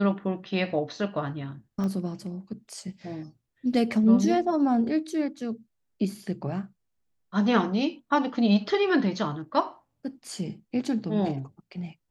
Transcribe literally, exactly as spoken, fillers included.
볼 기회가 없을 거 아니야. 맞아, 맞아. 그치. 어, 근데 그러면? 경주에서만 일주일 쭉 있을 거야? 아니, 아니. 한, 그냥 이틀이면 되지 않을까? 그치. 일주일 너무 길 어, 것 같긴 해.